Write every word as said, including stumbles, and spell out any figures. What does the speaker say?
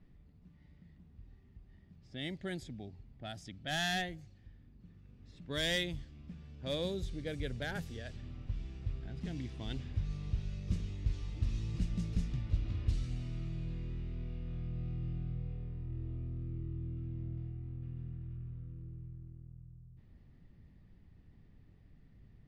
Same principle. Plastic bag, spray, hose. We got to get a bath yet. That's going to be fun.